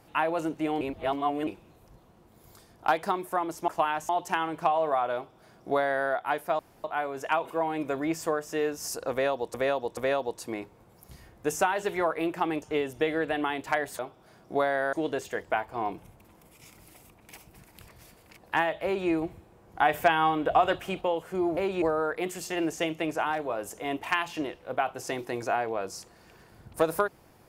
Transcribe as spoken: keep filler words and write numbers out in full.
I wasn't the only Elmo Winnie. I come from a small class, small town in Colorado, where I felt I was outgrowing the resources available, available, available to me. The size of your income is bigger than my entire school, where school district back home. At A U, I found other people who were interested in the same things I was and passionate about the same things I was. For the first